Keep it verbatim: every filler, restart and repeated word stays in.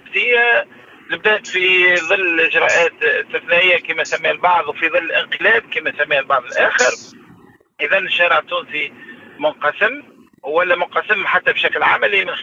هي بدات في ظل اجراءات استثنائيه كما سمى البعض وفي ظل انقلاب كما سمى البعض الاخر. اذا الشارع التونسي منقسم ولا منقسم حتى بشكل عملي من